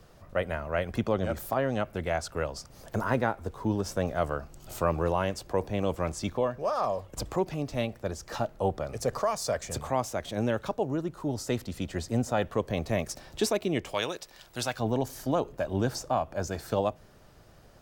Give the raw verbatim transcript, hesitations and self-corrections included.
right now, right? And people are going to yep. be firing up their gas grills. And I got the coolest thing ever from Reliance Propane over on Secor. Wow. It's a propane tank that is cut open. It's a cross-section. It's a cross-section. And there are a couple really cool safety features inside propane tanks. Just like in your toilet, there's like a little float that lifts up as they fill up